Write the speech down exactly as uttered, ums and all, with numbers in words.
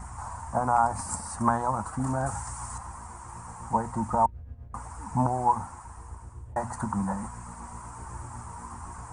a nice male and female waiting for more eggs to be laid.